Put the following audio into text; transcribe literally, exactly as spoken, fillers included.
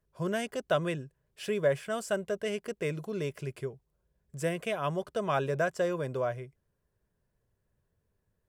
हुन हिक तमिल श्री वैष्णव संत ते हिकु तेलुगु लेखु लिख्यो, जंहिं खे आमुक्तमाल्यदा चयो वेंदो आहे।